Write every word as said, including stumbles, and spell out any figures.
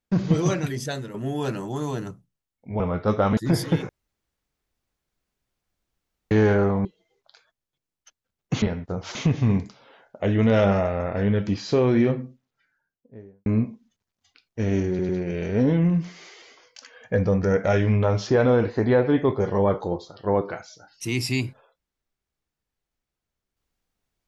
Muy bueno, Lisandro, muy bueno, muy bueno. Bueno, me toca a mí. Sí, sí. Eh, miento. Hay una, hay un episodio eh, eh, en donde hay un anciano del geriátrico que roba cosas, roba casas. Sí, sí.